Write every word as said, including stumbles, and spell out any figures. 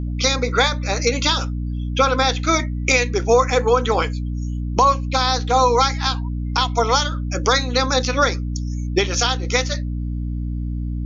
can be grabbed at any time, so the match could end before everyone joins. Both guys go right out, out for the ladder and bring them into the ring. They decide against it.